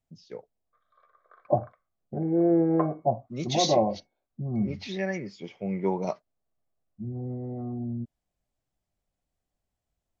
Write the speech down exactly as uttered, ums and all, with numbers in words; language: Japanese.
ですよ。あ、えー、あ、日中し、まだ、うん、日中じゃないんですよ、本業が。うーん。